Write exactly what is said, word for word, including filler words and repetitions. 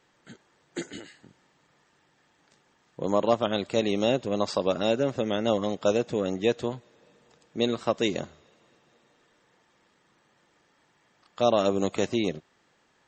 ومن رفع الكلمات ونصب آدم فمعناه أنقذته وأنجته من الخطيئة. قرأ ابن كثير